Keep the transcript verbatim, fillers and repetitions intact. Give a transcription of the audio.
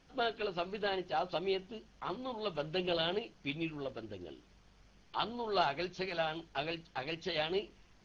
ആത്മാക്കളെ സംവിധാനിച്ച ആ സമയത്ത് അന്നുള്ള ബന്ധങ്ങളാണ് പിന്നീടുള്ള ബന്ധങ്ങൾ. അന്നുള്ള അകൽച്ചകളാണ് അകൽ അകൽച്ചയാണ്